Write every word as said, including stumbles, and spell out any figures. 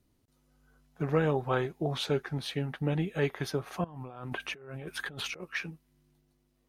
The railway also consumed many acres of farmland during its construction.